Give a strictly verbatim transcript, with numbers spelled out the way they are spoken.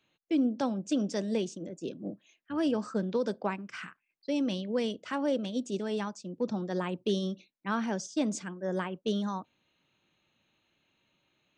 运动竞争类型的节目，它会有很多的关卡，所以每一位他会每一集都会邀请不同的来宾，然后还有现场的来宾哦。